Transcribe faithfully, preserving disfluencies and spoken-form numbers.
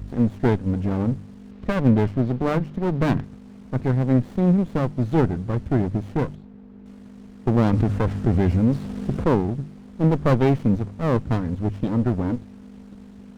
and straight in Magellan, Cavendish was obliged to go back after having seen himself deserted by three of his ships. The want of fresh provisions, the cold, and the privations of all kinds which he underwent,